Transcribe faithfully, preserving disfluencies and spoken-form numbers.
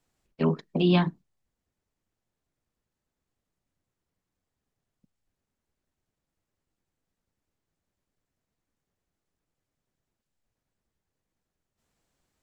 ¿Te gustaría?